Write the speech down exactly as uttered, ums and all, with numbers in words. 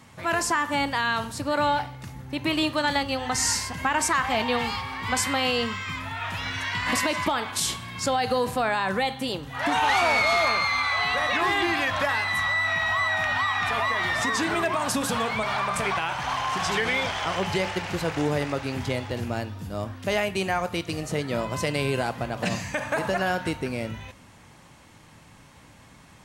Para sa akin, um, siguro, pipiliin ko na lang yung mas, para sa akin, yung mas may, mas may punch. So I go for a uh, red team. Two points oh, red team. Oh. You needed that. Okay. Si Jimmy na ba ang susunod mag magsalita? Si Jimmy? Ang objective ko sa buhay maging gentleman, no? Kaya hindi na ako titingin sa inyo kasi nahihirapan ako. Dito na lang titingin.